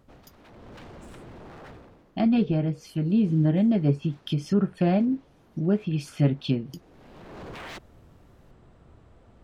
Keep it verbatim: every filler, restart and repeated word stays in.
Anagar asfel i izemren ad as-yekkes urfan, wat yesserked.